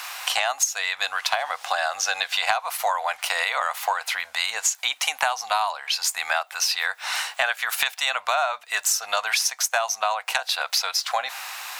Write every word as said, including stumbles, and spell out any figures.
can save in retirement plans, and if you have a four oh one k or a four oh three b, it's eighteen thousand dollars is the amount this year, and if you're fifty and above, it's another six thousand dollars catch-up, so it's twenty